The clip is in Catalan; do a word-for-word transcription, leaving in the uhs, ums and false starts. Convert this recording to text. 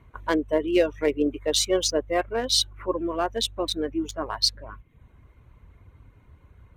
anteriors reivindicacions de terres formulades pels nadius d'Alaska.